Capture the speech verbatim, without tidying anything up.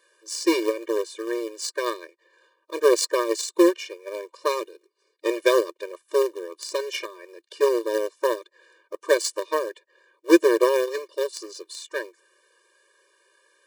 and see under a serene sky, under a sky scorching and unclouded, enveloped in a fulgur of sunshine that killed all thought, oppressed the heart, withered all impulses of strength.